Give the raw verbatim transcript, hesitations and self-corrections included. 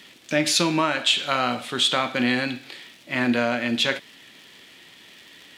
Thanks so much uh, for stopping in and, uh, and checking.